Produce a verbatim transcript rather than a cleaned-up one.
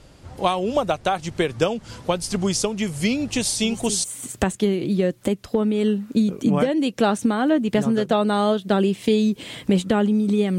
à uma da tarde, perdão, com a distribuição de vingt-cinq... Parce qu'il y a peut-être trois mille... Ils, ils ouais. donnent des classements, là, des personnes de ton âge, dans les filles, mais dans les millièmes.